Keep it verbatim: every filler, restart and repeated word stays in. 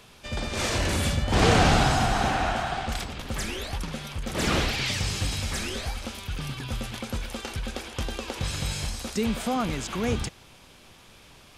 Ding Fong is great.